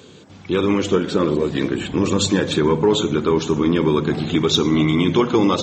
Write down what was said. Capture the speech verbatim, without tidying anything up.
Я думаю, что, Александр Владимирович, нужно снять все вопросы для того, чтобы не было каких-либо сомнений не только у нас.